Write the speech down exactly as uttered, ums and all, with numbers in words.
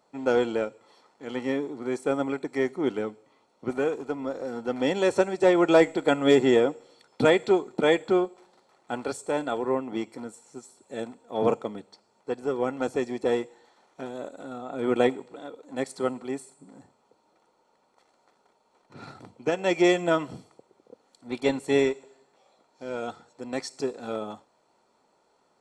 ഉണ്ടാവില്ല, അല്ലെങ്കിൽ ഉപദേശിച്ചാൽ നമ്മളിട്ട് കേൾക്കില്ല. The, the, the main lesson which I would like to convey here, try to, try to understand our own weaknesses and overcome it. That is the one message which I, uh, uh, I would like. Uh, next one, please. Then again, um, we can say uh, the next uh,